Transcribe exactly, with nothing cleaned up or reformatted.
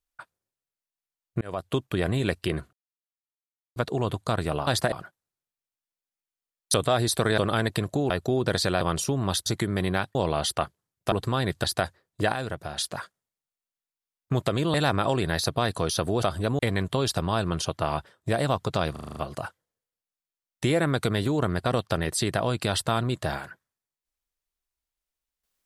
Ne ovat tuttuja niillekin, eivät ulotu karjalaistaan. Sotahistoria on ainakin kuulai kuuterselävän summasti kymmeninä Oolasta, talut mainittasta ja Äyräpäästä. Mutta milloin elämä oli näissä paikoissa vuosia ja muu ennen toista maailmansotaa ja evakko taivaalta? Tiedämmekö me juuremme kadottaneet siitä oikeastaan mitään?